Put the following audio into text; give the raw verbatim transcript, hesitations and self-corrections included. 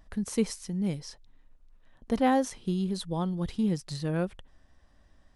consists in this, that as he has won what he has deserved,